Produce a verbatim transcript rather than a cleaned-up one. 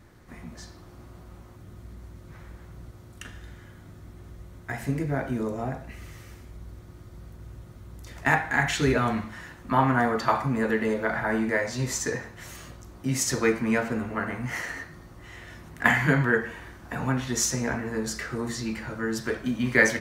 Thanks. I think about you a lot. A actually, um, Mom and I were talking the other day about how you guys used to used to wake me up in the morning. I remember I wanted to stay under those cozy covers, but you guys were